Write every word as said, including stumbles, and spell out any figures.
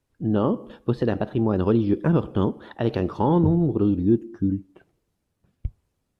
Nantes possède un patrimoine religieux important avec un grand nombre de lieux de culte.